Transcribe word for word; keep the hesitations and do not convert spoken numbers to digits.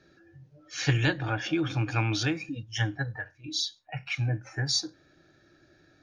Tella-d ɣef yiwet n tlemẓit yeǧǧan taddart-is akken ad d-tas